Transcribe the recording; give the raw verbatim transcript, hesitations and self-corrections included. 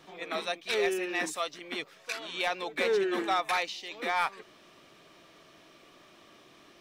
E nós aqui, essa não é só de mil. E a Nugget nunca vai chegar.